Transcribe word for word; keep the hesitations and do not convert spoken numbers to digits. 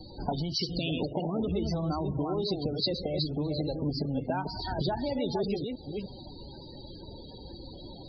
A gente tem o Comando Regional doze, que é o C P S doze da Polícia Militar, já realizou...